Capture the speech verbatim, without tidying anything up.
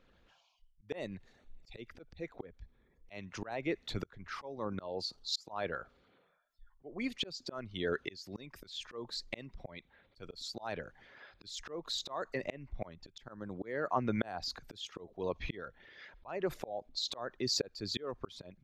Then, take the pick whip and drag it to the controller nulls slider. What we've just done here is link the strokes endpoint to the slider. The stroke start and end point determine where on the mask the stroke will appear. By default, start is set to zero percent